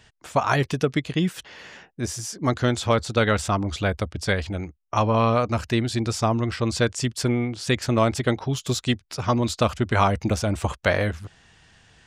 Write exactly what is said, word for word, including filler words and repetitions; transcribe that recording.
veralteter Begriff. Das ist, man könnte es heutzutage als Sammlungsleiter bezeichnen. Aber nachdem es in der Sammlung schon seit siebzehnhundertsechsundneunzig einen Kustos gibt, haben wir uns gedacht, wir behalten das einfach bei.